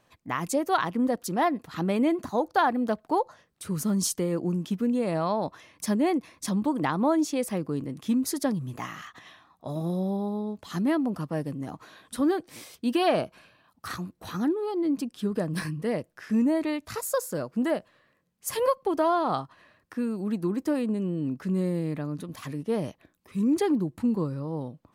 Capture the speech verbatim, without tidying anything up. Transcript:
낮에도 아름답지만 밤에는 더욱더 아름답고 조선시대에 온 기분이에요. 저는 전북 남원시에 살고 있는 김수정입니다. 어, 밤에 한번 가봐야겠네요. 저는 이게 강, 광안루였는지 기억이 안 나는데 그네를 탔었어요. 근데 생각보다 그 우리 놀이터에 있는 그네랑은 좀 다르게 굉장히 높은 거예요.